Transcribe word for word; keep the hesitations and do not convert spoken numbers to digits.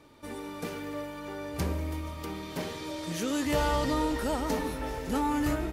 Je regarde encore dans le